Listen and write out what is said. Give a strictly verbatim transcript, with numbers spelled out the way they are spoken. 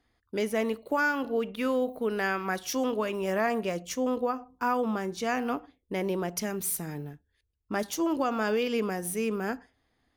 Mezani kwangu juu kuna machungwa yenye rangi ya chungwa au manjano na ni matamu sana. Machungwa mawili mazima